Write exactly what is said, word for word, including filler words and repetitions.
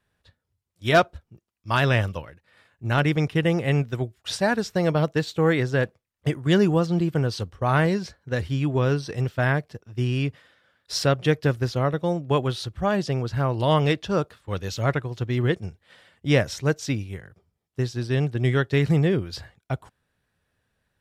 Yep, my landlord. Not even kidding. And the saddest thing about this story is that it really wasn't even a surprise that he was, in fact, the subject of this article. What was surprising was how long it took for this article to be written. Yes, let's see here. This is in the New York Daily News. A